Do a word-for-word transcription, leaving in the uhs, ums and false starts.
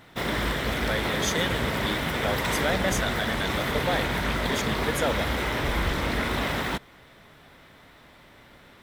Bei der Scherenflieg laufen zwei Messer aneinander vorbei. Der Schnitt wird sauber.